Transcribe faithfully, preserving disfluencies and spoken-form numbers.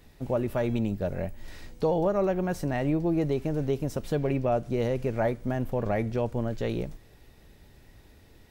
Qualify भी नहीं कर रहा है। तो ओवरऑल अगर मैं सिनेरियो को ये देखें तो देखें सबसे बड़ी बात यह है कि right man for right job होना चाहिए।